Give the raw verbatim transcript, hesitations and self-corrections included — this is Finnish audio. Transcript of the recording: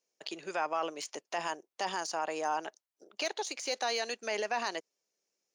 hyvä valmiste tähän, tähän sarjaan. Kertoisitko Etaija nyt meille vähän, että